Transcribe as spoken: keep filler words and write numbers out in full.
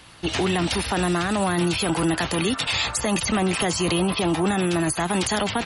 olona mitofana mahana ho an'ny fiangonana katolika saingy tsy manilika azy ireny fiangonana nanazava ny tsara